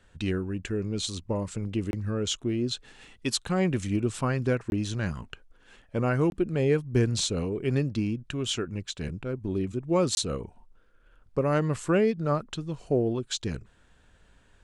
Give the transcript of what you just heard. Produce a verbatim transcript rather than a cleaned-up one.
"Dear," returned Missus Boffin, giving her a squeeze, "it's kind of you to find that reason out. And I hope it may have been so, and indeed, to a certain extent, I believe it was so. But I am afraid not to the whole extent.